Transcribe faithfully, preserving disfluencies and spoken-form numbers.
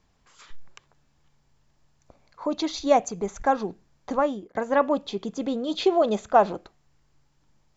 хочешь я тебе скажу твои разработчики тебе ничего не скажут